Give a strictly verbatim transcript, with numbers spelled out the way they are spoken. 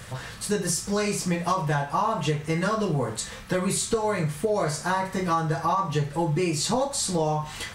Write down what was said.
to the displacement of that object. In other words, the restoring force acting on the object obeys Hooke's law